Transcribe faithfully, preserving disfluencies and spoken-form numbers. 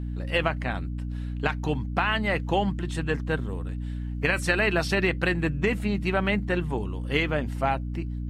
Eva Kant, la compagna e complice del terrore. Grazie a lei la serie prende definitivamente il volo. Eva, infatti,